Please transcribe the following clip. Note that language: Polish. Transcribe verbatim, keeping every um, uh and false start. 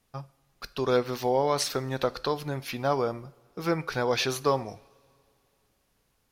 które wywołała swym nietaktownym finałem, wymknęła się z domu.